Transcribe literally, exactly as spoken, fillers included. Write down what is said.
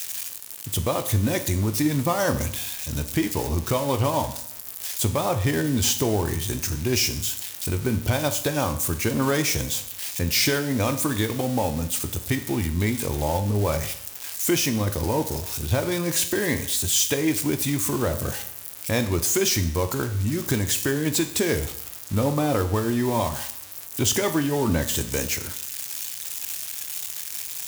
It's about connecting with the environment and the people who call it home. It's about hearing the stories and traditions that have been passed down for generations and sharing unforgettable moments with the people you meet along the way. Fishing like a local is having an experience that stays with you forever. And with Fishing Booker, you can experience it too, no matter where you are. Discover your next adventure.